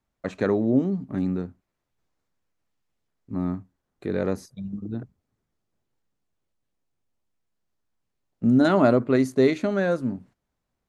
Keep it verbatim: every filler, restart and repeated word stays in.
Acho que era o um ainda, né? Que ele era assim, né? Não, era o PlayStation mesmo.